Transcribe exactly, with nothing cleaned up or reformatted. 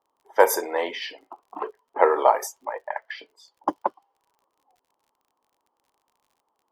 fascination that paralyzed my actions.